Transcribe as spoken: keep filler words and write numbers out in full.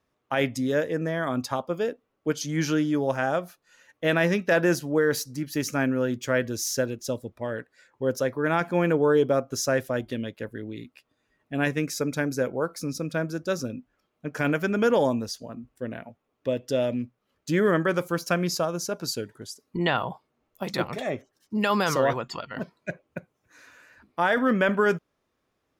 idea in there on top of it, which usually you will have. And I think that is where Deep Space Nine really tried to set itself apart, where it's like, we're not going to worry about the sci-fi gimmick every week. And I think sometimes that works and sometimes it doesn't. I'm kind of in the middle on this one for now. But um, do you remember the first time you saw this episode, Kristen? No, I don't. Okay. No memory so, whatsoever. I remember